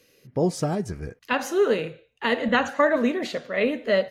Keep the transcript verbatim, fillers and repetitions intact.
both sides of it. Absolutely. I, that's part of leadership, right? That